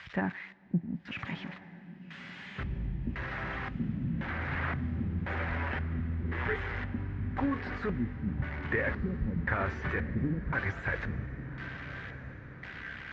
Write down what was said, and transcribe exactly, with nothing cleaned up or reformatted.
da zu sprechen. Gut zu wissen, der Podcast der Tageszeitung.